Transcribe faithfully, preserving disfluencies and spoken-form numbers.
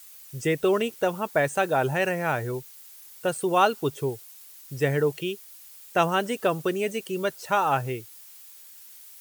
जेतोणीकि तव्हां पैसा ॻाल्हाए रहिया आहियो, त सुवालु पुछो जहिड़ोकि, 'तव्हां जी कम्पनीअ जी क़ीमत छा आहे?'